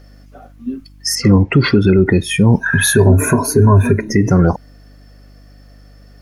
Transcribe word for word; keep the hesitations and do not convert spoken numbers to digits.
Si l'on touche aux allocations, ils seront forcément affectés dans leur